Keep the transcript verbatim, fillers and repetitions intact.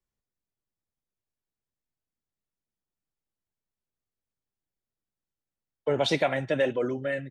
Pues básicamente del volumen